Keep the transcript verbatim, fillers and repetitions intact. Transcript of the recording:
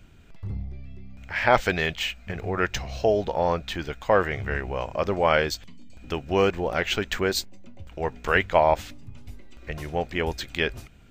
a half an inch in order to hold on to the carving very well. Otherwise, the wood will actually twist or break off, and you won't be able to get